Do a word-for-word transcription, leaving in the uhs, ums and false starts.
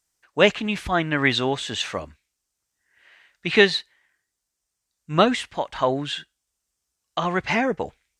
Where can you find the resources from? Because most potholes are repairable.